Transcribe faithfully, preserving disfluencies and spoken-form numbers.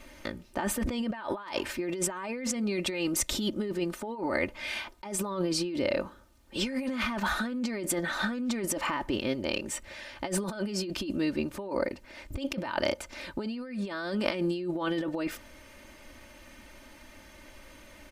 That's the thing about life. Your desires and your dreams keep moving forward as long as you do. You're going to have hundreds and hundreds of happy endings as long as you keep moving forward. Think about it. When you were young and you wanted a boyfriend,